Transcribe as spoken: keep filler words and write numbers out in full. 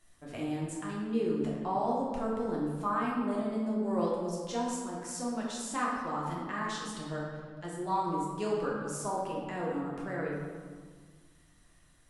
Hands, I knew that all the purple and fine linen in the world was just like so much sackcloth and ashes to her, as long as Gilbert was sulking out on a prairie.